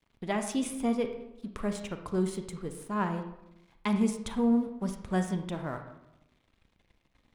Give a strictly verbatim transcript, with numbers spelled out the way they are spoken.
But as he said it, he pressed her closer to his side, and his tone was pleasant to her.